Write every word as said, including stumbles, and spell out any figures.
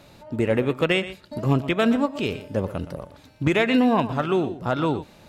ବିରାଡ଼ି ବେକରେ ଘଣ୍ଟି ବାନ୍ଧିବ କିଏ? ଦେବକାନ୍ତ। ବିରାଡ଼ି ନୁହଁ, ଭାଲୁ ଭାଲୁ।